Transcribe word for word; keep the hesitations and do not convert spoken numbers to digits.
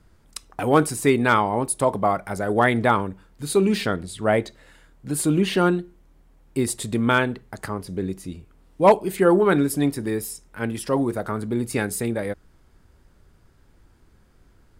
I want to say now, I want to talk about, as I wind down, the solutions, right? The solution is to demand accountability. Well, if you're a woman listening to this and you struggle with accountability and saying that you're